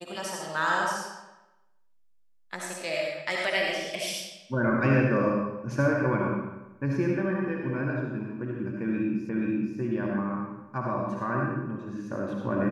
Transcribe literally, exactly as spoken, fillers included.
películas animadas, así que hay para elegir. Bueno, hay de todo. Sabes que, bueno, recientemente una de las últimas películas que vi, que vi se llama About Time, no sé si sabes cuál es.